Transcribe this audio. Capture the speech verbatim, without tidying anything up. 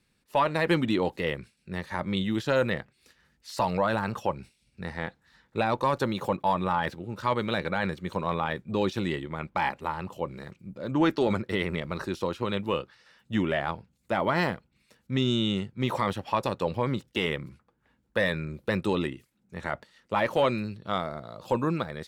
Fortnite เป็นวิดีโอเกมนะครับมี user เนี่ยสองร้อยล้านคนนะฮะแล้วก็จะมีคนออนไลน์สมมุติคุณเข้าไปเมื่อไหร่ก็ได้เนี่ยจะมีคนออนไลน์โดยเฉลี่ยอยู่ประมาณแปดล้านคนนะด้วยตัวมันเองเนี่ยมันคือโซเชียลเน็ตเวิร์กอยู่แล้วแต่ว่ามีมีความเฉพาะเจาะจงเพราะว่ามีเกมเป็นเป็นตัวลีดนะครับหลายคนเอ่อคนรุ่นใหม่เนี่ย